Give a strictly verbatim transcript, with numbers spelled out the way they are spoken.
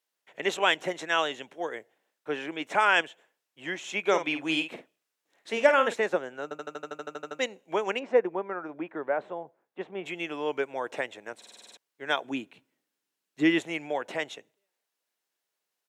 And this is why intentionality is important, because there's going to be times you're she going to be weak. So you got to understand something. When, when he said the women are the weaker vessel, just means you need a little bit more attention. That's you're not weak. You just need more attention.